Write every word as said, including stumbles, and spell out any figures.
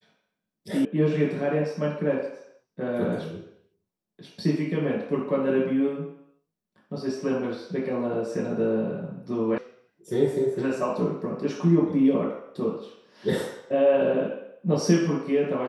E eu joguei Terraria Minecraft. Uh, especificamente, porque quando era miúdo, não sei se te lembras daquela cena da, do... Sim, sim, sim. Nessa altura, pronto, eu escolhi o pior de todos. uh, não sei porquê, estava